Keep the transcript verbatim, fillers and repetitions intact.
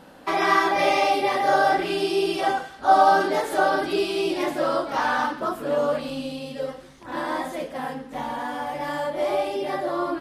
La beira do río, onde as olliñas do campo florido, hace cantar a beira do